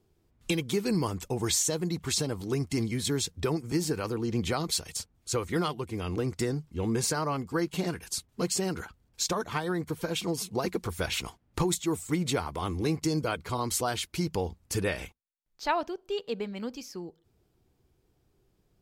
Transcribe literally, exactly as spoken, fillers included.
In a given month, over seventy percent of LinkedIn users don't visit other leading job sites. So if you're not looking on LinkedIn, you'll miss out on great candidates like Sandra. Start hiring professionals like a professional. Post your free job on linkedin dot com slash people today. Ciao a tutti e benvenuti su